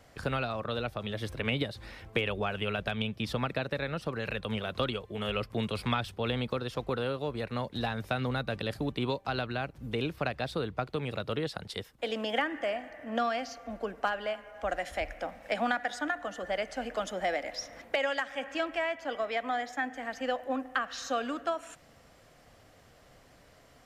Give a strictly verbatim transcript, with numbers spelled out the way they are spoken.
al ahorro de las familias extremeñas, pero Guardiola también quiso marcar terreno sobre el reto migratorio, uno de los puntos más polémicos de su acuerdo de gobierno, lanzando un ataque al Ejecutivo al hablar del fracaso del pacto migratorio de Sánchez. El inmigrante no es un culpable por defecto, es una persona con sus derechos y con sus deberes. Pero la gestión que ha hecho el gobierno de Sánchez ha sido un absoluto